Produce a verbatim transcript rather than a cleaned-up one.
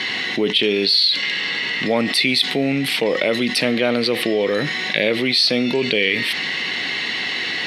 which is one teaspoon for every ten gallons of water every single day.